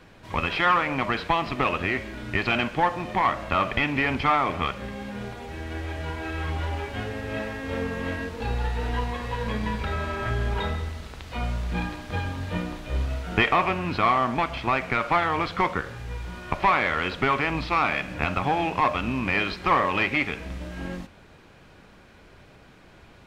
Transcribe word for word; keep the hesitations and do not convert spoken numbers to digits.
For the sharing of responsibility is an important part of Indian childhood. The ovens are much like a fireless cooker. A fire is built inside and the whole oven is thoroughly heated.